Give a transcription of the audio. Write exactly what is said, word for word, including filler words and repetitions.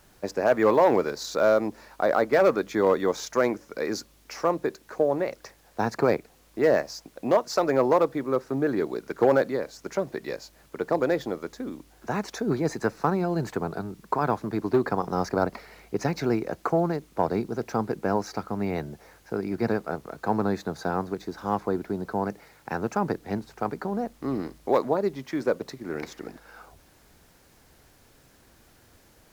Nice to have you along with us. Um, I, I gather that your, your strength is trumpet cornet. That's correct. Yes, not something a lot of people are familiar with. The cornet, yes. The trumpet, yes. But a combination of the two. That's true, yes. It's a funny old instrument, and quite often people do come up and ask about it. It's actually a cornet body with a trumpet bell stuck on the end, so that you get a, a, a combination of sounds which is halfway between the cornet and the trumpet, hence the trumpet cornet. Mm. Well, why did you choose that particular instrument?